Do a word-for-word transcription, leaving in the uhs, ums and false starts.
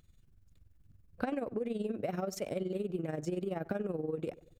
Kano ɓuri yimɓe Hausa en leydi Najeriya. Kano wodi